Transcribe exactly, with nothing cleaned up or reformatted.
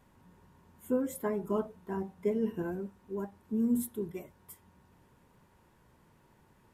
First I got ta tell her what news to get.